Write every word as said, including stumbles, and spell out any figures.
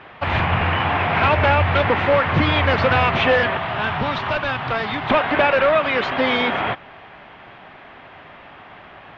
How about number fourteen as an option? And Bustamante, you talked about it earlier, Steve.